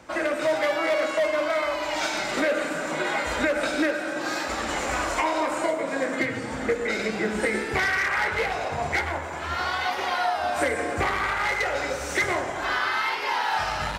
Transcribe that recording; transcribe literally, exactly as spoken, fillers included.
Listen, listen. All smokers in this bitch, let me hear you say fire! Come on! Say fire! Come on!